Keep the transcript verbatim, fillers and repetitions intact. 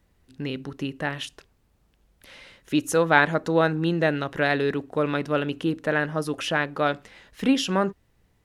népbutítást. Fico várhatóan minden napra előrukkol majd valami képtelen hazugsággal. Frischmann